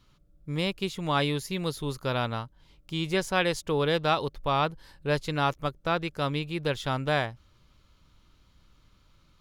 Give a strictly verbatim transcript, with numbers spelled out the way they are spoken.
में किश मायूसी मसूस करा ना आं की जे साढ़े स्टोरै दा उत्पाद रचनात्मकता दी कमी गी दर्शांदा ऐ।